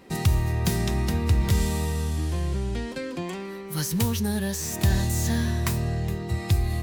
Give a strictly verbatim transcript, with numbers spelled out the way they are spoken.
Возможно расстаться,